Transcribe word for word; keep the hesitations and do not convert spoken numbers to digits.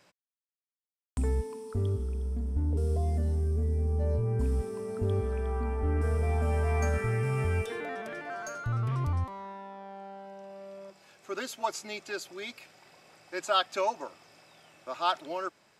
For this What's Neat this week, it's October. The hot winter